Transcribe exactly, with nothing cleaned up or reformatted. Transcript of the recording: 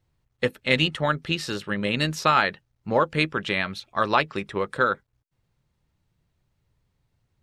If any torn pieces remain inside, more paper jams are likely to occur.